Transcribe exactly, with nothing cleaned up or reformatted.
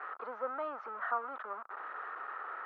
It is amazing how little